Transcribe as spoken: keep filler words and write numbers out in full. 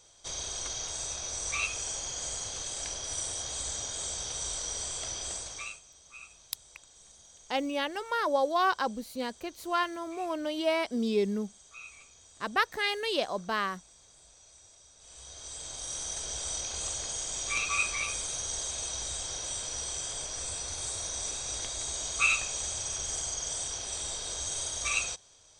Anuanom a wɔwɔ abusua ketewa no mu no yɛ mmienu. Abakan no yɛ ɔbaa.